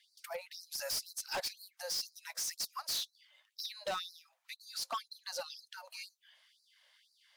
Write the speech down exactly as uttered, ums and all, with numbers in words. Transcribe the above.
try to use their seeds. Actually use this in the next six months, and uh, you use content as a long-term game.